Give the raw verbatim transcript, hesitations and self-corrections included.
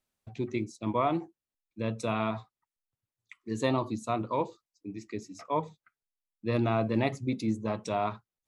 two things. Number one, that uh, the sign off is turned off. So in this case, it's off. Then uh, the next bit is that uh,